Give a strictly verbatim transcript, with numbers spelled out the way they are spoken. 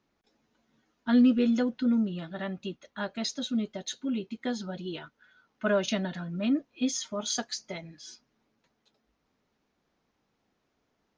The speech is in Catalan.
El nivell d'autonomia garantit a aquestes unitats polítiques varia, però generalment és força extens.